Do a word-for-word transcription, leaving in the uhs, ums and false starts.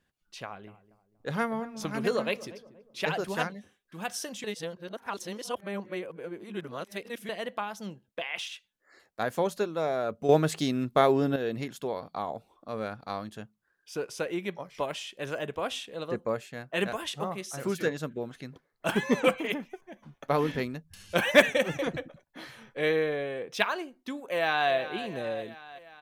Charlie. Ja, hej morgen. Som du hedder rigtigt. Charlie. Du har, du har et sindssygt sævn. Det er noget kaldt til. Jeg så med i løbet meget. Er det bare sådan bash? Nej, forestil dig boremaskinen, bare uden en helt stor arv at være arving til. Så, så ikke Bosch. Bosch. Altså, er det Bosch, eller hvad? Det er Bosch, ja. Er det ja. Bosch? Okay, oh, fuldstændig som boremaskinen. Okay. Bare uden pengene. øh, Charlie, du er ja, en af... Ja, ja, ja.